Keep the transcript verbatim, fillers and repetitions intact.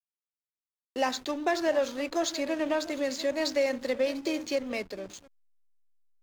Las tumbas de los ricos tienen unas dimensiones de entre veinte y cien metros.